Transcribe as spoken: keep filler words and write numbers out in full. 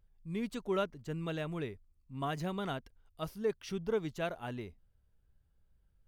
नीच कुळात जन्मल्यामुळे माझ्या मनात असले क्षुद्र विचार आले.